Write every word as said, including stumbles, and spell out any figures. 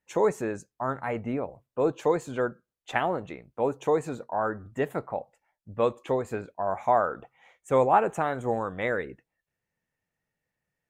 choices aren't ideal. Both choices are challenging. Both choices are difficult. Both choices are hard. So a lot of times when we're married,